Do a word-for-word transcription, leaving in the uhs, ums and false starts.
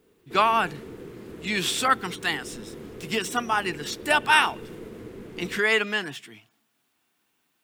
God used circumstances to get somebody to step out and create a ministry.